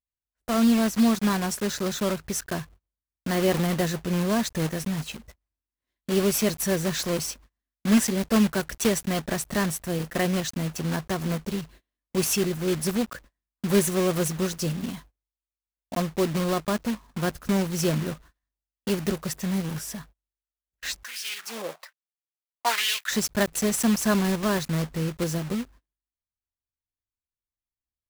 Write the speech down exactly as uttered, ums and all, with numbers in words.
Вполне возможно, она слышала шорох песка. Наверное, даже поняла, что это значит. Его сердце зашлось. Мысль о том, как тесное пространство и кромешная темнота внутри усиливают звук, вызвала возбуждение. Он поднял лопату, воткнул в землю и вдруг остановился. Что за идиот? Увлёкшись процессом, самое важное ты и позабыл?